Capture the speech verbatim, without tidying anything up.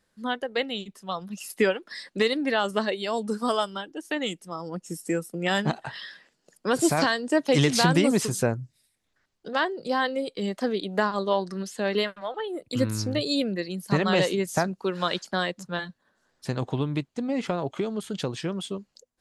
alanlarda ben eğitim almak istiyorum. Benim biraz daha iyi olduğum alanlarda sen eğitim almak istiyorsun. Yani mesela Sen sence peki iletişim ben değil misin nasıl sen? ben yani e, tabii iddialı olduğumu söyleyemem ama il- iletişimde Hmm. iyiyimdir. Senin İnsanlarla mes iletişim sen kurma, ikna etme. senin okulun bitti mi? Şu an okuyor musun? Çalışıyor musun?